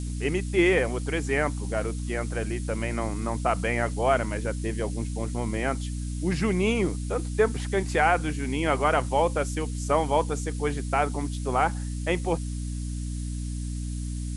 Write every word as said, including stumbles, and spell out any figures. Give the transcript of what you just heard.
M T é outro exemplo, o garoto que entra ali também não, não tá bem agora, mas já teve alguns bons momentos. O Juninho, tanto tempo escanteado, o Juninho agora volta a ser opção, volta a ser cogitado como titular. É importante